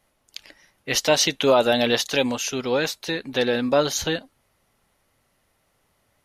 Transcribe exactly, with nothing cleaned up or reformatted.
Está situada en el extremo suroeste del embalse.